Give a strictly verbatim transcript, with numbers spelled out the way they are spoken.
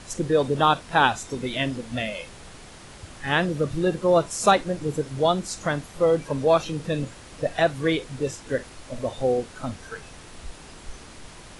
the bill did not pass till the end of May, and the political excitement was at once transferred from Washington to every district of the whole country.